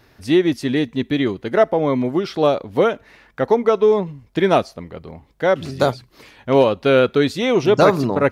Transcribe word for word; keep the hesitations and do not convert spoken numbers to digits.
девятилетний период. Игра, по-моему, вышла в каком году? В тринадцатом году. Капздец. Да. Вот, э, то есть ей уже практи-